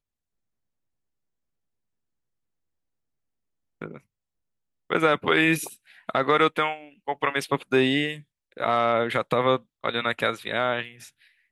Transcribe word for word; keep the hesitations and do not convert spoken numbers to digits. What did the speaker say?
Pois é, pois agora eu tenho um compromisso pra poder ir. Ah, eu já tava olhando aqui as viagens.